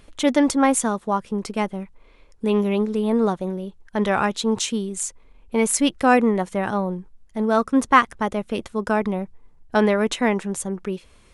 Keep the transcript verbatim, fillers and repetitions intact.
pictured them to myself walking together, lingeringly and lovingly, under arching trees, in a sweet garden of their own, and welcomed back by their faithful gardener, on their return from some brief